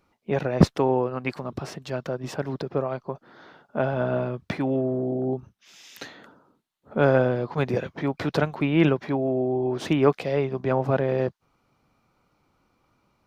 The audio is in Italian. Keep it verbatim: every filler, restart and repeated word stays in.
Il resto, non dico una passeggiata di salute, però ecco, eh, più, eh, come dire, più, più tranquillo, più sì, ok, dobbiamo fare